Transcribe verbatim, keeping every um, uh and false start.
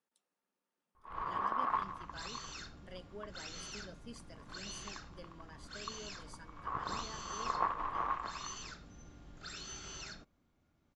La nave principal recuerda el estilo cisterciense del monasterio de Santa María de Roldán.